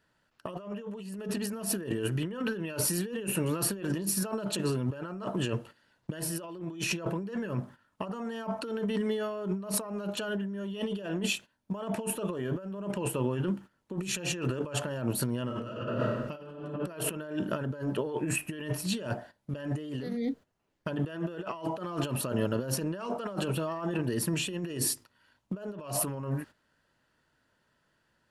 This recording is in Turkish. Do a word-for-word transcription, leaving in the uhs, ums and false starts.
Adam diyor bu hizmeti biz nasıl veriyoruz? Bilmiyorum dedim ya, siz veriyorsunuz. Nasıl verildiğini siz anlatacaksınız. Ben anlatmayacağım. Ben size alın bu işi yapın demiyorum. Adam ne yaptığını bilmiyor. Nasıl anlatacağını bilmiyor. Yeni gelmiş. Bana posta koyuyor. Ben de ona posta koydum. Bu bir şaşırdı. Başkan yardımcısının yanında. Personel, hani ben o üst yönetici ya. Ben değilim. Hı hı. Hani ben böyle alttan alacağım sanıyor. Ben seni ne alttan alacağım? Sen amirim değilsin. Bir şeyim değilsin. Ben de bastım onu.